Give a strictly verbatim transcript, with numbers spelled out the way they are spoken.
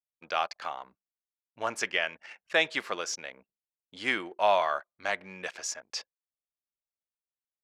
dot com. Once again, thank you for listening. You are magnificent.